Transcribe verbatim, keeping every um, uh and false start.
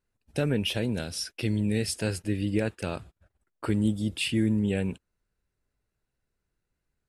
Tamen ŝajnas, ke mi ne estas devigata konigi ĉiujn miajn